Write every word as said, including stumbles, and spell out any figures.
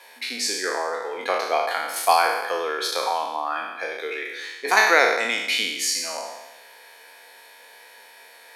piece of your article, you talked about kind of five pillars to online pedagogy. If I grab any piece, you know,